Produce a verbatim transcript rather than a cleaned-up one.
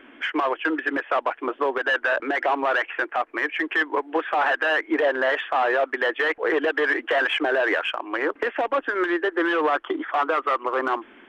uçmaq üçün bizim hesabatımızda o qədər də məqamlar əksini tapmayıb. Çünki bu sahədə irəliləyiş sahaya biləcək elə bir gəlişmələr yaşanmayıb. Hesabat ümumilikdə demək olar ki, ifadə azadlığı ilə